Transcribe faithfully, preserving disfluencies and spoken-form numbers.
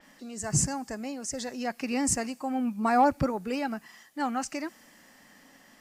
Também, ou seja, e a criança ali como um maior problema. Não, nós queremos